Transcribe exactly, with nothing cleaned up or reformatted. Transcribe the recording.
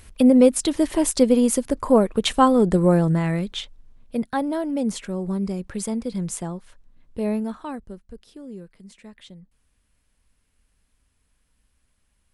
In the midst of the festivities of the court which followed the royal marriage, an unknown minstrel one day presented himself, bearing a harp of peculiar construction.